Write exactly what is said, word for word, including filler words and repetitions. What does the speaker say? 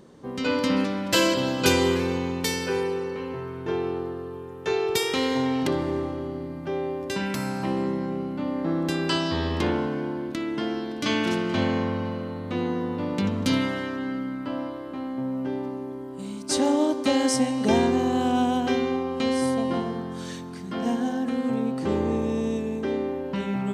잊었다 생각